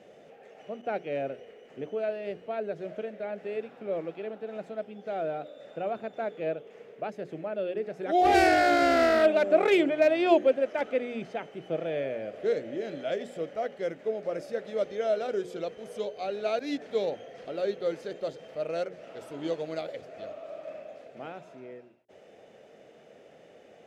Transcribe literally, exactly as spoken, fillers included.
con Tucker. Le juega de espaldas, se enfrenta ante Eric Flor. Lo quiere meter en la zona pintada. Trabaja Tucker. Va hacia su mano derecha. Se la cuelga. Terrible la alley-oop entre Tucker y Justy Ferrer. Qué bien la hizo Tucker. Como parecía que iba a tirar al aro y se la puso al ladito. Al ladito del cesto a Ferrer, que subió como una bestia. Maciel.